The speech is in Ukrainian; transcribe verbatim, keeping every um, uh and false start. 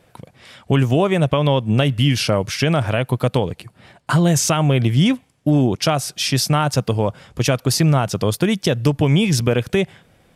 У Львові, напевно, найбільша община греко-католиків. Але саме Львів у час шістнадцятого, початку сімнадцятого століття допоміг зберегти